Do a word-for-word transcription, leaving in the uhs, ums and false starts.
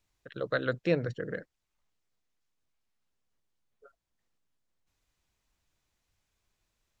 lo cual lo entiendes, yo creo.